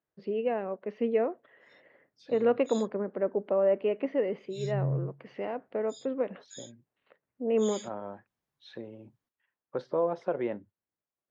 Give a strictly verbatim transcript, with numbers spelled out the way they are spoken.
siga o qué sé yo, es lo Sí. que como que me preocupa, o de aquí a que se decida o lo que sea, pero, pues, bueno, Sí. ni modo. Ay, sí. Pues todo va a estar bien.